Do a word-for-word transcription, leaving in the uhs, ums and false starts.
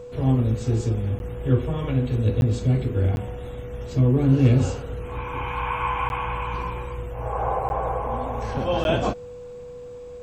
prominence is in the, they're prominent in the, in the spectrograph. So I'll run this. Oh, that's